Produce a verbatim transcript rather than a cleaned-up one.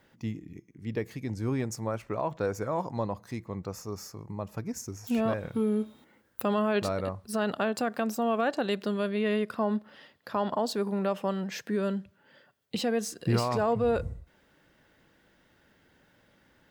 Die, wie der Krieg in Syrien zum Beispiel auch, da ist ja auch immer noch Krieg und das ist, man vergisst es schnell. Ja, mh. Weil man halt Leider. seinen Alltag ganz normal weiterlebt und weil wir hier kaum, kaum Auswirkungen davon spüren. Ich habe jetzt, ja. ich glaube,